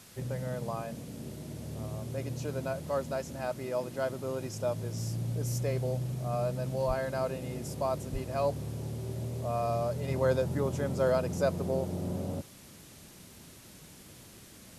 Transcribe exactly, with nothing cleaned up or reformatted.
Everything are in line. Uh, making sure the car's nice and happy, all the drivability stuff is, is stable, uh, and then we'll iron out any spots that need help, uh, anywhere that fuel trims are unacceptable.